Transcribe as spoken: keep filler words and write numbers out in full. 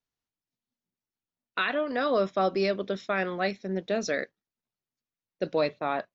I don't know if I'll be able to find life in the desert, the boy thought.